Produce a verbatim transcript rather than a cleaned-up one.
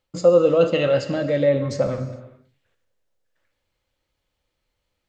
صدى دلوقتي غير اسماء جلال مثلا.